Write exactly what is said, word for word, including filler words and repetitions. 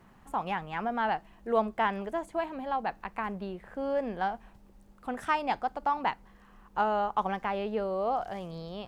สองอย่างนี้มันมาแบบรวมกันก็จะช่วยทำให้เราแบบอาการดีขึ้นแล้วคนไข้เนี่ยก็จะต้องแบบเอ่อออกกำลังกายเยอะๆอะไรอย่างนี้